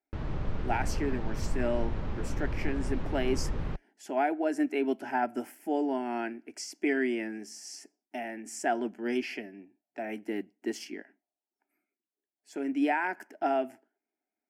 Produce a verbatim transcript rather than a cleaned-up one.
Last year there were still restrictions in place, so I wasn't able to have the full-on experience and celebration that I did this year. So in the act of